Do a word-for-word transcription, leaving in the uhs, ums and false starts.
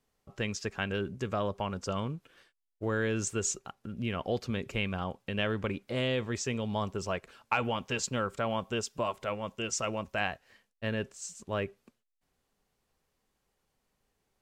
things to kind of develop on its own. Whereas this, you know, Ultimate came out and everybody every single month is like, I want this nerfed, I want this buffed, I want this, I want that. And it's like,